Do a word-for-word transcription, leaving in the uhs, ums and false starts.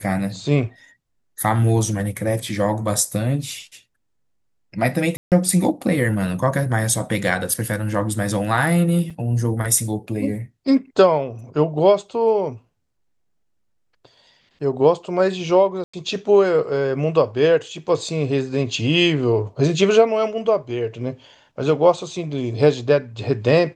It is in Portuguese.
cara. Sim. Famoso Minecraft, jogo bastante. Mas também tem jogo single player, mano. Qual que é mais a sua pegada? Você prefere uns jogos mais online ou um jogo mais single player? Então, eu gosto, eu gosto mais de jogos assim, tipo é, é, mundo aberto, tipo assim Resident Evil. Resident Evil já não é mundo aberto, né? Mas eu gosto assim de Red Dead Redemption.